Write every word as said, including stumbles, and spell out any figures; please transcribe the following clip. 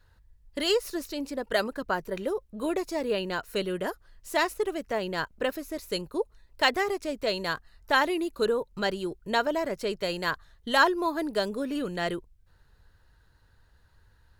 రే సృష్టించిన ప్రముఖ పాత్రల్లో గూఢచారి అయిన ఫెలుడా, శాస్త్రవేత్త అయిన ప్రొఫెసర్ శంకు, కథారచయిత అయిన తారిణి ఖురో మరియు నవలా రచయిత అయిన లాల్మోహన్ గంగూలీ ఉన్నారు.